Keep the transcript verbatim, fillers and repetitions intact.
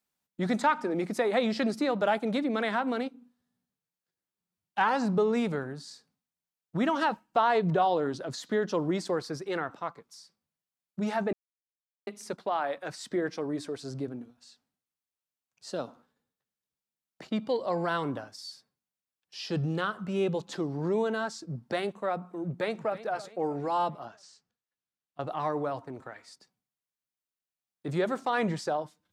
You can talk to them. You can say, hey, you shouldn't steal, but I can give you money. I have money. As believers, we don't have five dollars of spiritual resources in our pockets. We have an infinite supply of spiritual resources given to us. So, people around us should not be able to ruin us, bankrupt, bankrupt us, or rob us of our wealth in Christ. If you ever find yourself